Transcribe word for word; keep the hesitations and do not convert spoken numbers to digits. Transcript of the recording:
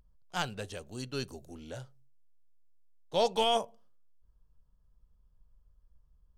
Άντα κι ακούει το η κοκούλα. Κόκο!